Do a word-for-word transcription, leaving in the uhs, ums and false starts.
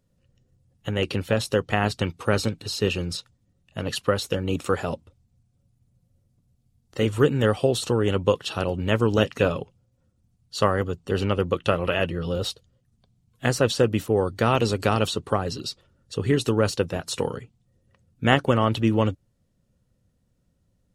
and they confess their past and present decisions and express their need for help. They've written their whole story in a book titled Never Let Go. Sorry, but there's another book title to add to your list. As I've said before, God is a God of surprises, so here's the rest of that story. Mac went on to be one of